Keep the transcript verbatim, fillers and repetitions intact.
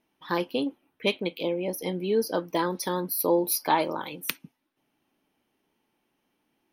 hiking, picnic areas, and views of downtown Seoul's skylines.